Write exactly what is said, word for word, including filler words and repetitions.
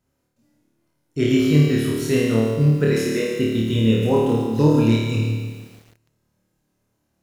Eligen de su seno un presidente que tiene voto doble en